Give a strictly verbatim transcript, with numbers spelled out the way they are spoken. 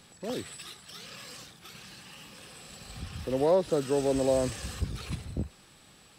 Nice. Been a while since I drove on the lawn.